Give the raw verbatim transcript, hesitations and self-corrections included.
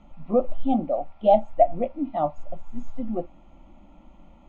Brooke Hendel guessed that Rittenhouse assisted with